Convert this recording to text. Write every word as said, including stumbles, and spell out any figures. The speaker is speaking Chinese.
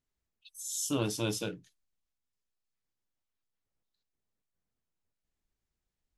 是是是，